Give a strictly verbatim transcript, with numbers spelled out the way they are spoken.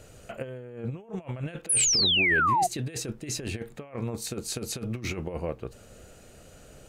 Е, норма мене теж турбує. двісті десять тисяч гектар, ну це, це, це дуже багато.